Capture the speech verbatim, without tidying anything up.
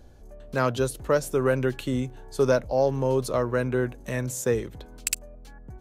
Now just press the render key so that all modes are rendered and saved.